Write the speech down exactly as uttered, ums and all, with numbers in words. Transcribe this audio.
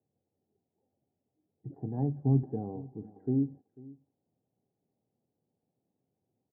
It's a nice motel with trees.